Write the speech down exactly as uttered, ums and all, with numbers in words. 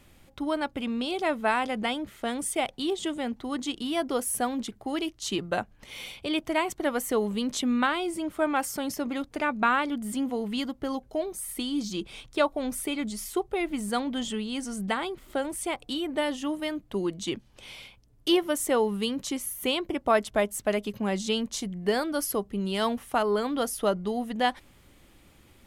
Atua na primeira vara da infância e juventude e adoção de Curitiba. Ele traz para você, ouvinte, mais informações sobre o trabalho desenvolvido pelo CONCIJ, que é o Conselho de Supervisão dos Juízos da Infância e da Juventude. E você, ouvinte, sempre pode participar aqui com a gente, dando a sua opinião, falando a sua dúvida.